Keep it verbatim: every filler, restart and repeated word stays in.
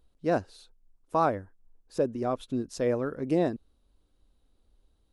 "Yes, fire," said the obstinate sailor again.